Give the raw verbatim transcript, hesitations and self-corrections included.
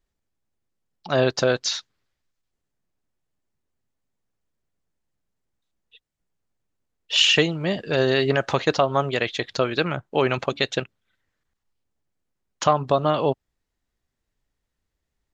Evet, evet. Şey mi? Ee, yine paket almam gerekecek tabii, değil mi? Oyunun paketin. Tam bana o